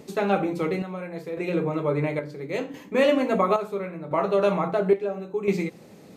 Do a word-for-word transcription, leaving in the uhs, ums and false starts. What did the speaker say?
அப்படின்னு சொல்லிட்டு இந்த மாதிரியான செய்திகளுக்கு வந்து பாத்தீங்கன்னா கிடைச்சிருக்கு. மேலும் இந்த பகாசுரன் இந்த படத்தோட மத்த அப்டேட்ல வந்து கூடிய